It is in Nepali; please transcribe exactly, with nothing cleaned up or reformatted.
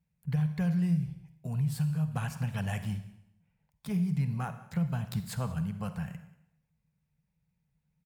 डाक्टरले उनीसँग बाँच्नका लागि केही दिन मात्र बाँकी छ भनी बताए।